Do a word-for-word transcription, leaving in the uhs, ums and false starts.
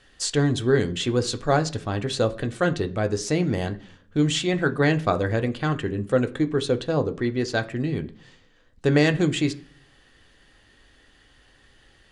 Stern's room, she was surprised to find herself confronted by the same man whom she and her grandfather had encountered in front of Cooper's Hotel the previous afternoon. The man whom she